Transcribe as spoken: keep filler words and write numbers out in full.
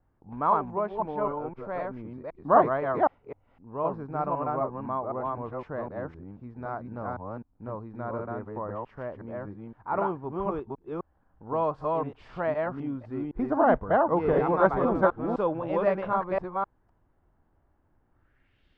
Mount Rushmore of trash. Right, right. Yeah. Ross is not on the Mount Rushmore of trap. He's not. No, no, he's not up there for trap music. I don't even put Ross on trap music. He's a rapper. Okay, well, that's what I'm saying. So in that conversation.